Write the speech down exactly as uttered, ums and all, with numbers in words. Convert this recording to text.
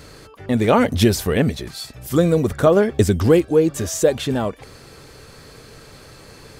And they aren't just for images. Filling them with color is a great way to section out